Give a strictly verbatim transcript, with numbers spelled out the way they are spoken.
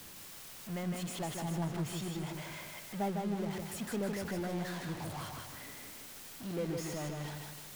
Même si cela semble impossible, Vasil, psychologue scolaire, le croit. Il est le seul,